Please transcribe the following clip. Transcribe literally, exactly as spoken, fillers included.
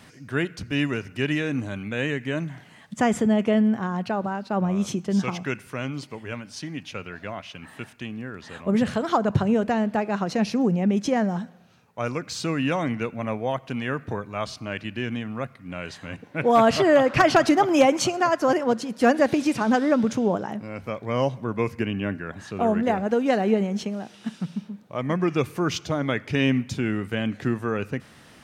Great to be with Gideon and May again. 再次呢，跟啊赵爸、赵妈一起真好。Such good friends, but we haven't seen each other, gosh, in fifteen years. 我们是很好的朋友，但大概好像十五年没见了。I look so young that when I walked in the airport last night, he didn't even recognize me. 我是看上去那么年轻，他昨天我昨天在飞机场，他都认不出我来。I thought, well, we're both getting younger, so there we go. 我们两个都越来越年轻了。I remember the first time I came to Vancouver. I think